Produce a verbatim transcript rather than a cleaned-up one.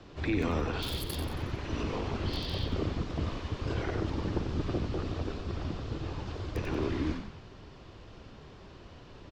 Be honest, Lois. There. And who are you?